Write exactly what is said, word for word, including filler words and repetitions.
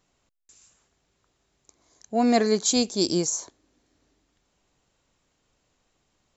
умерли чики из